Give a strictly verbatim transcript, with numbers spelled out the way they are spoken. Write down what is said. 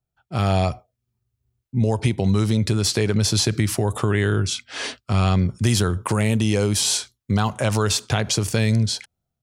uh, more people moving to the state of Mississippi for careers. Um, these are grandiose Mount Everest types of things.